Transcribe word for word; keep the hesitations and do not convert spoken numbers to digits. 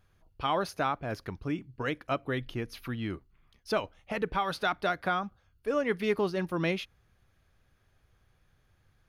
PowerStop has complete brake upgrade kits for you. So head to power stop dot com, fill in your vehicle's information,